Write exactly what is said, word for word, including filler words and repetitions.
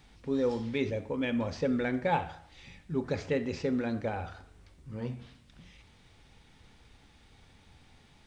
Podeu veure com és a Saint-Blancard, el castell de Saint-Blancard. Oui.